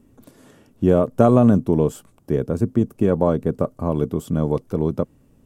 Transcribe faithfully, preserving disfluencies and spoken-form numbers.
Ja tällainen tulos tietäisi pitkiä vaikeita hallitusneuvotteluita.